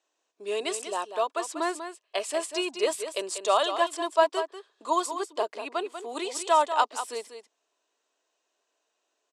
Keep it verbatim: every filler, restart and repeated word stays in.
میٲنس لیپ ٹاپس منٛز S S D disk install گژھنہٕ پتہٕ گوس بہٕ تقریباً فوری سٹارٹ اپس سۭتۍ۔